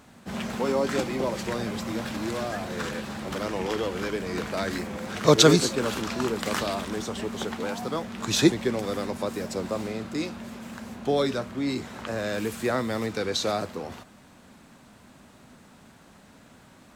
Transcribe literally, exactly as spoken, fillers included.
Poi oggi arriva la squadra investigativa e andranno loro a vedere nei dettagli. Oh, vedete che la struttura è stata messa sotto sequestro, qui sì, finché non verranno fatti accertamenti. Poi da qui eh, le fiamme hanno interessato